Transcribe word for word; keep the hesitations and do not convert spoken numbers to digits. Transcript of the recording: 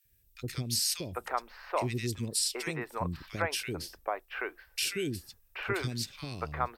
becomes soft, becomes soft if it is not strengthened, by, truth. by truth. Truth, truth becomes hard, becomes